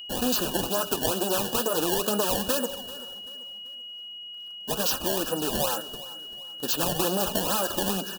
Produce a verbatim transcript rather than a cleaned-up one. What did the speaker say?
Thinking is not only wanted or Vivekananda wanted. Let us pour it from the heart. It's now the enough heart who